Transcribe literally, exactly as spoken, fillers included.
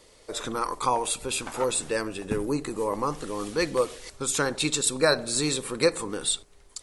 Cannot recall with sufficient force the damage they did a week ago or a month ago in the big book. Let's try and teach us. We got a disease of forgetfulness.